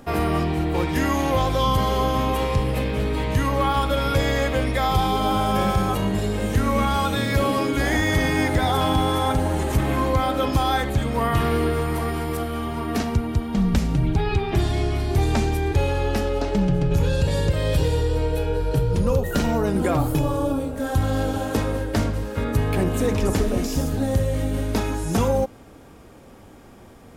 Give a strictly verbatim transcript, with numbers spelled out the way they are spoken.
For you alone, you are the living God. You are the only God. You are the mighty one. No foreign God can take your place.